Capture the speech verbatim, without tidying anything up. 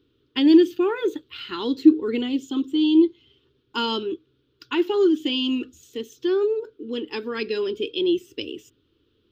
And then as far as how to organize something, um, I follow the same system whenever I go into any space.